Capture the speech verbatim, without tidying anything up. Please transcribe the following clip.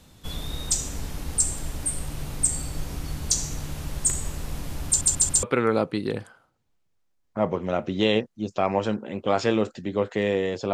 Pero no la pillé. Ah, pues me la pillé y estábamos en, en clase los típicos que se la